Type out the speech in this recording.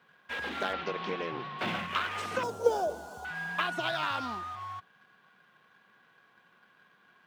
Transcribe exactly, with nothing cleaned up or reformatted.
Time to the killing. Accept me as I am.